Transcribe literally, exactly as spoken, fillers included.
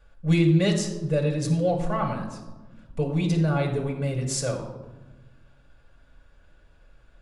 We admit that it is more prominent, but we deny that we made it so.